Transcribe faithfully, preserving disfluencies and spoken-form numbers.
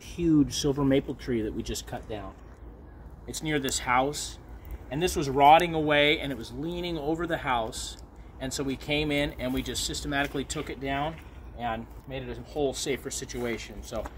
huge silver maple tree that we just cut down. It's near this house, and this was rotting away, and it was leaning over the house, and so we came in and we just systematically took it down and made it a whole safer situation. So